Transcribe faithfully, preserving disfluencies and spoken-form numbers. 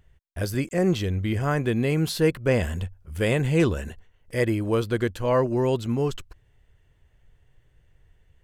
As the engine behind the namesake band, Van Halen, Eddie was the guitar world's most